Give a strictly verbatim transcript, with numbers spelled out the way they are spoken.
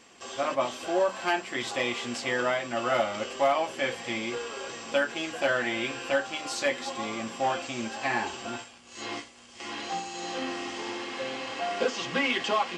Got about four country stations here right in a row, twelve fifty, thirteen thirty, thirteen sixty, and fourteen ten. This is me you're talking